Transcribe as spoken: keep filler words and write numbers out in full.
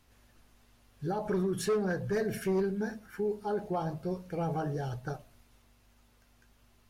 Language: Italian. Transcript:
La produzione del film fu alquanto travagliata.